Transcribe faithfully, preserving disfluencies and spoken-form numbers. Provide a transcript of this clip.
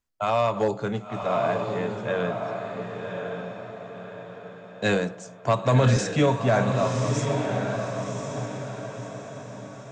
Aa, volkanik bir dağ Erciyes. Evet. Evet. Patlama riski yok yani daha fazla.